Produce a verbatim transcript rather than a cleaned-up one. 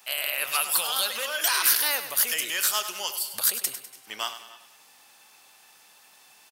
מה קורה בנחם? בכיתי. עיניך אדומות. בכיתי. ממה?